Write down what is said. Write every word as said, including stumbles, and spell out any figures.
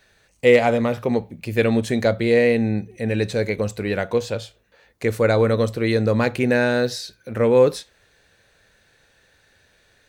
Eh, además, como que hicieron mucho hincapié en, en el hecho de que construyera cosas, que fuera bueno construyendo máquinas, robots.